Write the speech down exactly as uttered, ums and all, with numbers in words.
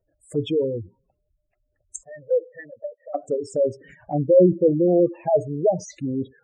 for joy. And verse ten of that chapter, it says, "And those the Lord has rescued